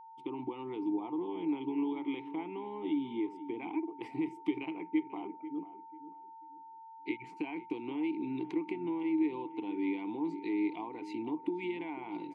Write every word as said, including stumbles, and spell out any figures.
buscar un buen resguardo en algún lugar lejano y esperar, esperar a que pase, ¿no? Exacto, no hay, no- creo que no hay de otra, digamos. Eh, ahora, si no tuviera,